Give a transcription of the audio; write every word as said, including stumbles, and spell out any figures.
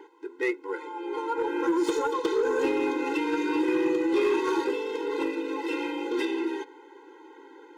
The big break.